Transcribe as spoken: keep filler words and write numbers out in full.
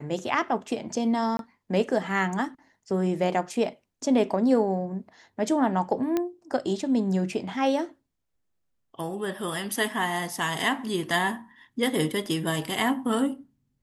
mấy cái app đọc truyện trên ờ, mấy cửa hàng á, rồi về đọc truyện. Trên đấy có nhiều, nói chung là nó cũng gợi ý cho mình nhiều chuyện hay á. Ủa bình thường em xài, xài app gì ta? Giới thiệu cho chị vài cái app với.